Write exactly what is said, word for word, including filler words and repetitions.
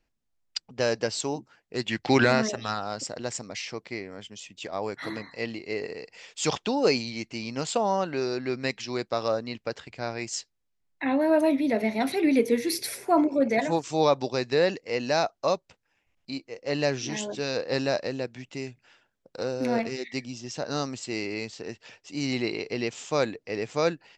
d'a- d'assaut. Et du coup, là, ça Ouais. m'a, ça- là, ça m'a choqué. Moi, je me suis dit, ah ouais, quand même, elle, est- surtout, il était innocent, hein, le, le mec joué par euh, Neil Patrick Harris. Ah ouais, ouais, ouais, lui, il avait rien fait. Lui, il était juste fou amoureux d'elle. Faut, faut rabourer d'elle, et là, hop, il- elle a Ah juste, ouais. euh, elle a, elle a buté euh, Ouais. et déguisé ça. Non, mais c'est, c'est- il est, elle est folle, elle est folle.